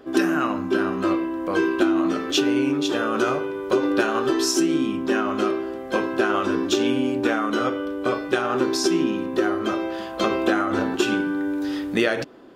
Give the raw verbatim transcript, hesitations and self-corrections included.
Down, down, up, up, down, up, change, down, up, up, down, up, C, down, up, up, down, up, G, down, up, up, down, up, C, down, up, up, down, up, G. The idea